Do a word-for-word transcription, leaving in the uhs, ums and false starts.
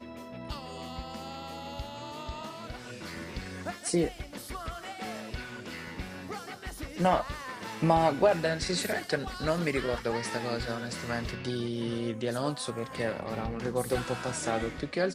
Sì. No, ma guarda, sinceramente n- non mi ricordo questa cosa, onestamente, di, di Alonso perché ora ho un ricordo un po' passato. Più che altro